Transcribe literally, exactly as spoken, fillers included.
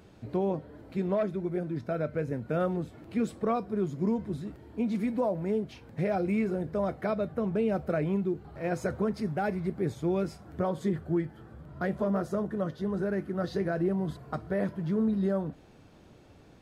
que nós do governo do estado apresentamos, que os próprios grupos individualmente realizam, então acaba também atraindo essa quantidade de pessoas para o circuito. A informação que nós tínhamos era que nós chegaríamos a perto de um milhão.